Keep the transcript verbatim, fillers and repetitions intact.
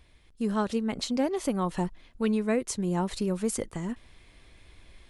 You hardly mentioned anything of her when you wrote to me after your visit there.